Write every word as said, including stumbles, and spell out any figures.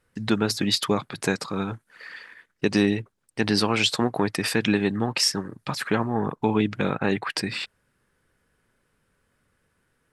de base de l'histoire, peut-être. euh, Il y a des, il y a des enregistrements qui ont été faits de l'événement qui sont particulièrement euh, horribles à, à écouter.